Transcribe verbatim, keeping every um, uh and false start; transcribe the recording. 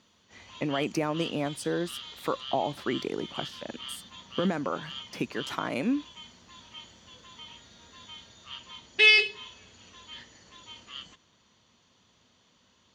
and write down the answers for all three daily questions. Remember, take your time.